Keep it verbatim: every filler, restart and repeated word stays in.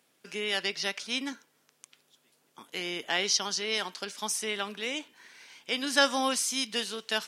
avec Jacqueline et à échanger entre le français et l'anglais. Et nous avons aussi deux auteurs